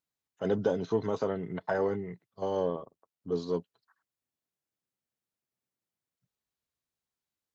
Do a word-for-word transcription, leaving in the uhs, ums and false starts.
فنبدأ نشوف مثلًا إن حيوان آه، بالضبط.